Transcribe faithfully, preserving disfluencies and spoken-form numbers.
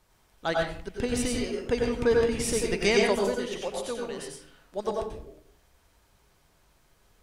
Like, like the P C, people who play P C, the games are finished, but still it is. What the